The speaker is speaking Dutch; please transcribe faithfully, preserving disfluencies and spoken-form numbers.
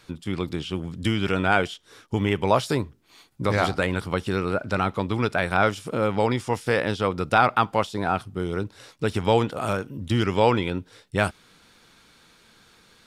Natuurlijk, dus hoe duurder een huis, hoe meer belasting. Dat ja. is het enige wat je daaraan kan doen. Het eigen huis, uh, woningforfait en zo. Dat daar aanpassingen aan gebeuren. Dat je woont, uh, dure woningen, ja...